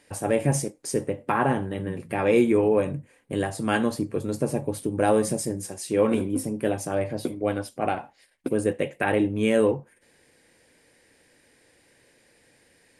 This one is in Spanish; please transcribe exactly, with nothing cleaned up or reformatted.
las abejas se, se te paran en el cabello o en, en las manos y pues no estás acostumbrado a esa sensación y dicen que las abejas son buenas para pues detectar el miedo.